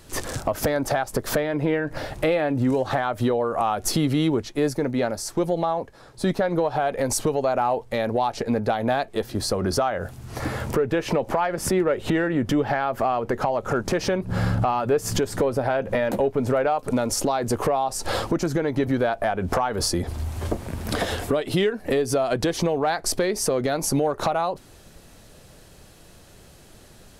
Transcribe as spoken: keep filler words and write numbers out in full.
a fantastic fan here, and you will have your uh, T V, which is going to be on a swivel mount, so you can go ahead and swivel that out and watch it in the dinette if you so desire. For additional privacy, right here you do have uh, what they call a curtition. Uh, this just goes ahead and opens right up and then slides across, which is going to give you that added privacy. Right here is uh, additional rack space, so again, some more cutout.